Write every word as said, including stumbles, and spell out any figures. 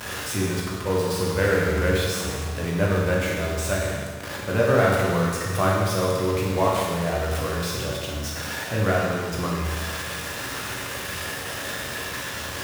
see this proposal so very graciously that he never ventured on a second, but ever afterwards confined himself to looking watchfully at her for her suggestions, and rattling his money.